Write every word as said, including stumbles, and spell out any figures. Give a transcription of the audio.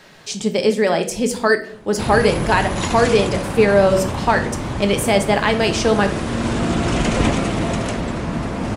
To the Israelites, his heart was hardened. God hardened Pharaoh's heart. And it says that I might show my